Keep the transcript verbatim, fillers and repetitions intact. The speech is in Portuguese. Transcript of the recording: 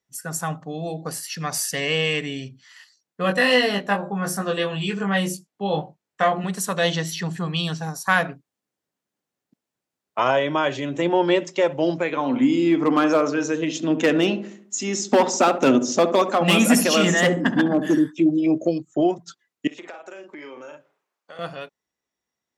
descansar um pouco, assistir uma série. Eu até estava começando a ler um livro, mas, pô, tava com muita saudade de assistir um filminho, sabe? Ah, imagino. Tem momentos que é bom pegar um livro, mas às vezes a gente não quer nem se esforçar tanto. Só colocar uma, existir, aquela né? série, aquele filminho conforto e ficar tranquilo, né? Aham. Uhum.